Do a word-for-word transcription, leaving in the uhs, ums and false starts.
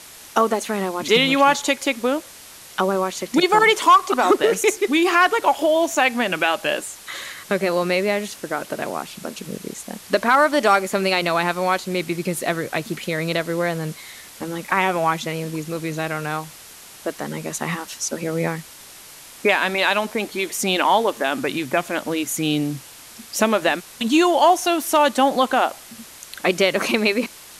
Oh, that's right. I watched. Didn't you watch Tick Tick Boom? Oh, I watched Tick Tick Boom. We've already talked about this. We had like a whole segment about this. Okay, well, maybe I just forgot that I watched a bunch of movies then. The Power of the Dog is something I know I haven't watched, maybe because every I keep hearing it everywhere, and then I'm like, I haven't watched any of these movies, I don't know. But then I guess I have, so here we are. Yeah, I mean, I don't think you've seen all of them, but you've definitely seen some of them. You also saw Don't Look Up. I did. Okay, maybe